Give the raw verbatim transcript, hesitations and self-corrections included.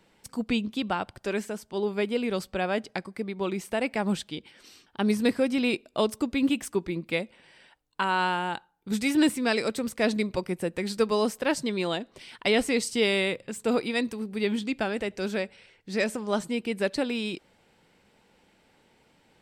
skupinky bab, ktoré sa spolu vedeli rozprávať, ako keby boli staré kamošky. A my sme chodili od skupinky k skupinke a vždy sme si mali o čom s každým pokecať, takže to bolo strašne milé. A ja si ešte z toho eventu budem vždy pamätať to, že, že ja som vlastne, keď začali